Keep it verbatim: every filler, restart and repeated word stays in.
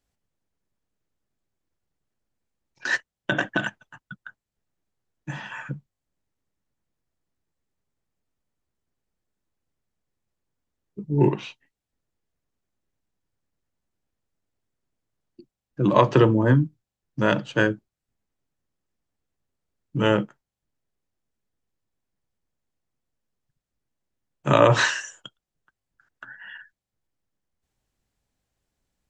قول. القطر مهم؟ لا شايف. لا. آه.